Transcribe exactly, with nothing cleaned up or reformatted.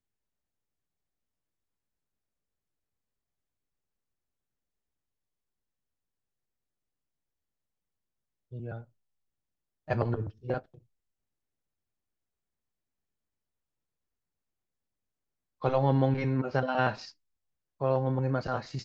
Iya, emang belum siap. Kalau ngomongin masalah kalau ngomongin masalah